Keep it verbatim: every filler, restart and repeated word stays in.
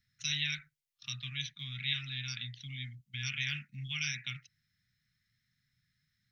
Zaiak jatorrizko herrialdera itzuli beharrean mugara ekartzen.